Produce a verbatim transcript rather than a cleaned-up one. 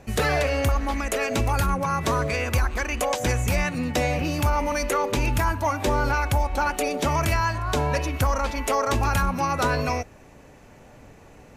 Vamos a meternos para el agua pa' que veas que rico se siente. Y vamos a tropical por toda la costa chinchorreal. De chinchorro a chinchorro paramos a darnos